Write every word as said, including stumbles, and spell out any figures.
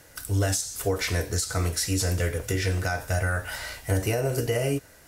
less fortunate this coming season. Their division got better. And at the end of the day,